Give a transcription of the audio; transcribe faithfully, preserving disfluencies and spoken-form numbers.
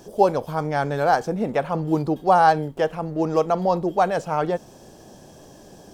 ควรกับความงามในนั้นแหละฉันเห็นแกทำบุญทุกวันแกทำบุญรดน้ำมนต์ทุกวันเนี่ยเช้าเย็น